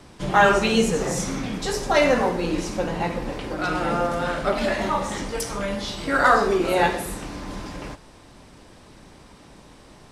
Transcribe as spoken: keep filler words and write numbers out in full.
Our wheezes. Just play them a wheeze for the heck of it. Uh, okay. It helps to differentiate. Here are wheezes. Yes.